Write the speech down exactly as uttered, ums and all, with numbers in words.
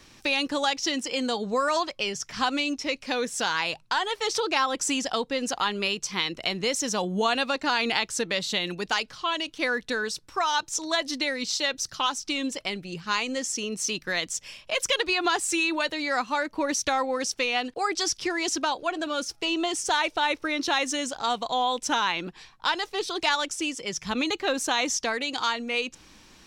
Fan Collections in the World is coming to COSI. Unofficial Galaxies opens on May tenth, and this is a one-of-a-kind exhibition with iconic characters, props, legendary ships, costumes, and behind-the-scenes secrets. It's going to be a must-see whether you're a hardcore Star Wars fan or just curious about one of the most famous sci-fi franchises of all time. Unofficial Galaxies is coming to COSI starting on May tenth.